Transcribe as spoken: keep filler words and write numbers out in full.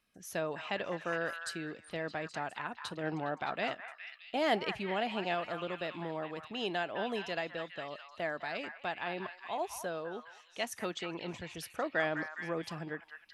So head over to Therabyte dot app to learn more about it. And if you want to hang out a little bit more with me, not only did I build the Therabyte, but I'm also guest coaching in Trisha's program, Road to one hundred